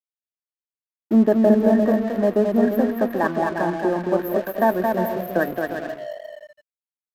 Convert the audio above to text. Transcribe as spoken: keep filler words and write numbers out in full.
Independiente me dejó un sexto clamo, campeón por sexta vez en su historia.